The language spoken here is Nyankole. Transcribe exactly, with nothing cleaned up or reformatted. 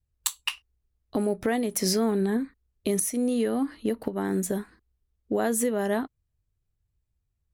Omu puraneti zoona ensi niyo y'okubanza wazibara